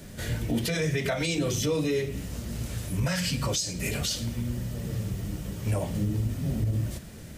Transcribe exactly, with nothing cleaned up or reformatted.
Ustedes de caminos, yo de mágicos senderos. No.